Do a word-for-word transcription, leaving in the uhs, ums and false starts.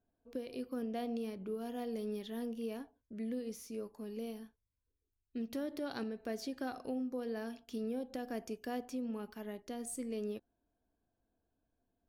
iko ndani ya duara lenye rangi ya bluu isiyokolea. Mtoto amepachika umbo la kinyota katikati mwa karatasi lenye